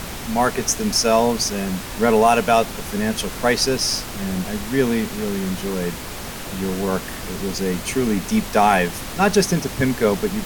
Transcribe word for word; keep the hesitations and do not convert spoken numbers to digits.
markets themselves and read a lot about the financial crisis, and I really, really enjoyed your work. It was a truly deep dive, not just into PIMCO, but you